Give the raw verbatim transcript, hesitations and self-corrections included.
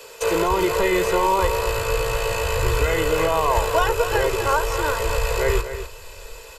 The ninety P S I is ready to roll. What happened to the past nine? Ready, ready.